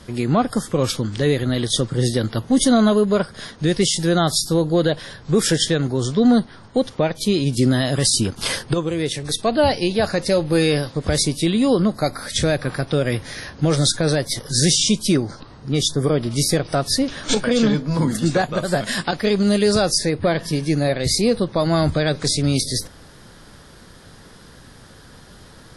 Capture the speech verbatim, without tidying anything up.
Сергей Марков, в прошлом доверенное лицо президента Путина на выборах две тысячи двенадцатого года, бывший член Госдумы от партии «Единая Россия». Добрый вечер, господа. И я хотел бы попросить Илью, ну, как человека, который, можно сказать, защитил нечто вроде диссертации о, крим... да, да, да, о криминализации партии «Единая Россия». Тут, по-моему, порядка семидесяти